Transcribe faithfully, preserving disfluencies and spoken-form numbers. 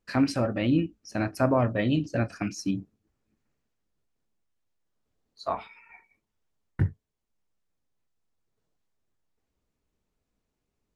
خمسة وأربعين، سنة سبعة وأربعين، سنة خمسين. صح.